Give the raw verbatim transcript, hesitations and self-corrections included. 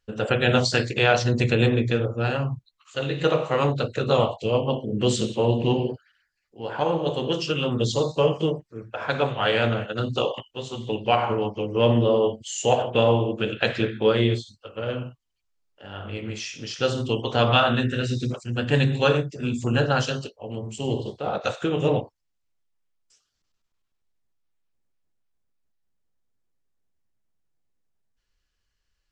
انت فاكر نفسك ايه عشان تكلمني كده؟ فاهم؟ خليك كده بكرامتك كده واحترامك وانبسط برضه. وحاول ما تربطش الانبساط برضه بحاجة معينة، يعني انت تنبسط بالبحر وبالرملة وبالصحبة وبالأكل الكويس. انت فاهم؟ يعني مش مش لازم تربطها بقى ان انت لازم تبقى في المكان الكويس الفلاني عشان تبقى مبسوط. ده تفكير غلط.